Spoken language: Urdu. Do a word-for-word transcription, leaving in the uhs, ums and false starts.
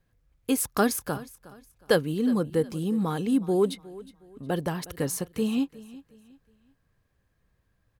اس قرض کا طویل مدتی مالی بوجھ برداشت کر سکتے ہیں؟